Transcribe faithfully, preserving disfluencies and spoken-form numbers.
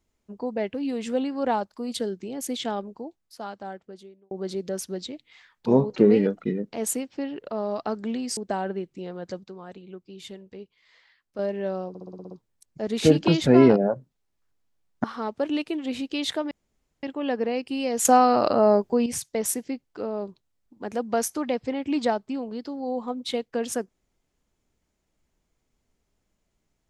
को बैठो, यूजुअली वो रात को ही चलती है, ऐसे शाम को सात आठ बजे, नौ बजे, दस बजे। तो वो ओके तुम्हें ओके। ऐसे फिर अ, अगली उतार देती है, मतलब तुम्हारी लोकेशन पे। पर अ, फिर तो ऋषिकेश सही का, है यार। हाँ पर लेकिन ऋषिकेश का मे- मेरे को लग रहा है कि ऐसा अ, कोई स्पेसिफिक, मतलब बस तो डेफिनेटली जाती होंगी, तो वो हम चेक कर सकते